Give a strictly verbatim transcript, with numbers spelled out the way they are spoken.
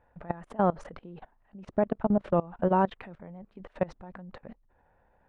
"By ourselves," said he, and he spread upon the floor a large cover and emptied the first bag into it.